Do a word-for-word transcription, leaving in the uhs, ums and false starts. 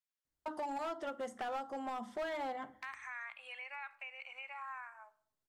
con otro que estaba como afuera. Ajá, y él era, él era